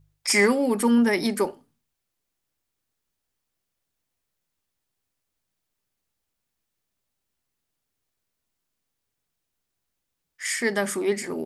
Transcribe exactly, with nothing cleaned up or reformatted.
植物中的一种。是的，属于植物。